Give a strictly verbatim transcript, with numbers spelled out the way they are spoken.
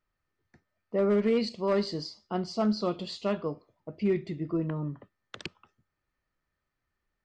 There were raised voices, and some sort of struggle appeared to be going on.